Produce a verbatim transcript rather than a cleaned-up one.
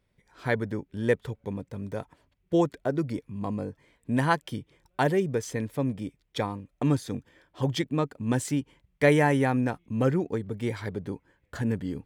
ꯍꯥꯏꯕꯗꯨ ꯂꯦꯞꯊꯣꯛꯄ ꯃꯇꯝꯗ, ꯄꯣꯠ ꯑꯗꯨꯒꯤ ꯃꯃꯜ, ꯅꯍꯥꯛꯀꯤ ꯑꯔꯩꯕ ꯁꯦꯟꯐꯝꯒꯤ ꯆꯥꯡ, ꯑꯃꯁꯨꯡ ꯍꯧꯖꯤꯛꯃꯛ ꯃꯁꯤ ꯀꯌꯥ ꯌꯥꯝꯅ ꯃꯔꯨꯑꯣꯏꯕꯒꯦ ꯍꯥꯏꯕꯗꯨ ꯈꯟꯅꯕꯤꯌꯨ꯫